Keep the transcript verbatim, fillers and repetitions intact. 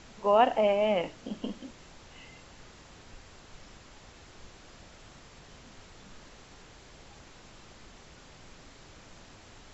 Agora é.